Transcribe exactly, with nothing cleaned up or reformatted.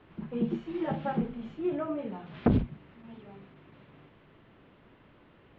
Et ici, la femme est ici et l'homme est là. Voyons.